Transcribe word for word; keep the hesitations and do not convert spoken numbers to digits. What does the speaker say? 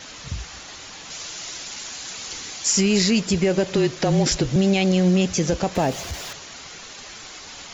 Свяжи тебя готовят к тому, чтобы меня не уметь и закопать.